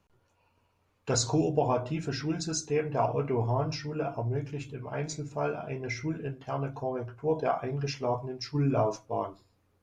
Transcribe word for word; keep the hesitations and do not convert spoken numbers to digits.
Das kooperative Schulsystem der Otto-Hahn-Schule ermöglicht im Einzelfall eine schulinterne Korrektur der eingeschlagenen Schullaufbahn.